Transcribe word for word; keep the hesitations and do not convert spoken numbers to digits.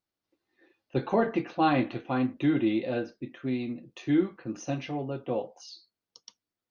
The court declined to find duty as between two consensual adults.